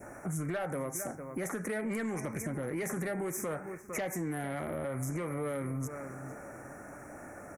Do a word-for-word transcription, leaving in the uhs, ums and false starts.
взглядываться. Если треб... Не нужно присматриваться. Если требуется тщательно взгляд...